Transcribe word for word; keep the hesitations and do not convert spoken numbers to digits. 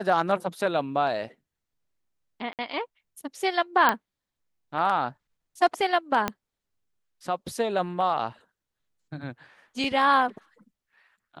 जानवर सबसे लंबा है? ए, ए, ए, सबसे लंबा। हाँ। सबसे लंबा। सबसे लंबा। जिराफ।